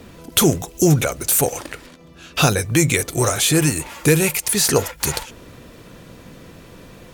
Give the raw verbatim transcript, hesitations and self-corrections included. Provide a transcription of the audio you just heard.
tog ordlaget fart. Han lät bygga ett orangeri direkt vid slottet